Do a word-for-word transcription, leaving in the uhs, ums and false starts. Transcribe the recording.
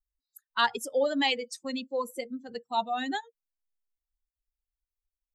Uh, it's automated twenty-four seven for the club owner.